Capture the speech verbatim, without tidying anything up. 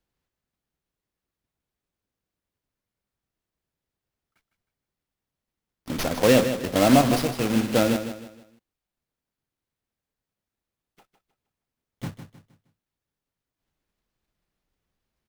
C'est incroyable. Et t'en as marre de ça, ça vient de t'arrêter.